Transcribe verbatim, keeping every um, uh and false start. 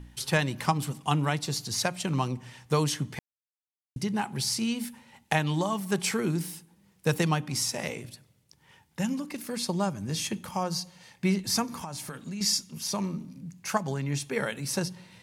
Verse ten, he comes with unrighteous deception among those who did not receive and love the truth that they might be saved. Then look at verse eleven. This should cause be some cause for at least some trouble in your spirit. He says,